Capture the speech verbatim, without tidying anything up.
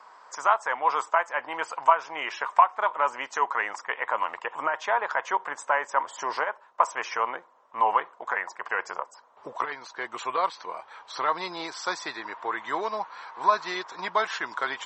Цифровизация может стать одним из важнейших факторов развития украинской экономики. Вначале хочу представить вам сюжет, посвященный новой украинской приватизации. Украинское государство в сравнении с соседями по региону владеет небольшим количеством